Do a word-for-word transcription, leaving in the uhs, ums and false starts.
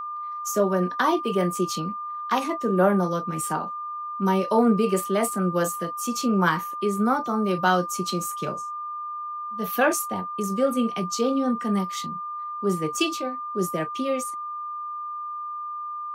So when I began teaching, I had to learn a lot myself. My own biggest lesson was that teaching math is not only about teaching skills. The first step is building a genuine connection with the teacher, with their peers,